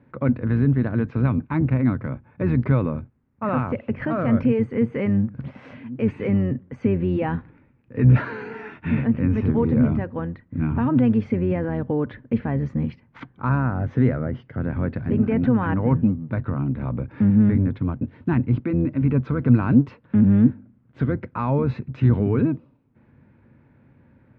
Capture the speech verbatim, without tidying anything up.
Und wir sind wieder alle zusammen. Anke Engelke ist in Köln. Christian, Christian Thees ist in, ist in Sevilla. In, in mit Sevilla. Rotem Hintergrund. Ja. Warum denke ich, Sevilla sei rot? Ich weiß es nicht. Ah, Sevilla, weil ich gerade heute einen, einen, einen roten Background habe. Mhm. Wegen der Tomaten. Nein, ich bin wieder zurück im Land. Mhm. Zurück aus Tirol.